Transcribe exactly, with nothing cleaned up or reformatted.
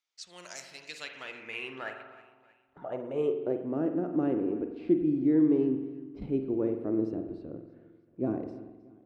This one I think is like my main, like my main, like my not my main, but should be your main takeaway from this episode, guys.